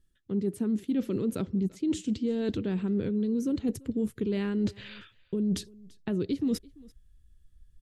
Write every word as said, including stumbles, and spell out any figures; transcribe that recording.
Und jetzt haben viele von uns auch Medizin studiert oder haben irgendeinen Gesundheitsberuf gelernt. Und also ich muss